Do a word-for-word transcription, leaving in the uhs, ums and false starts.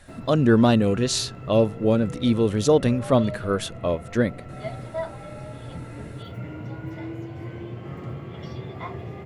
under my notice of one of the evils resulting from the curse of drink.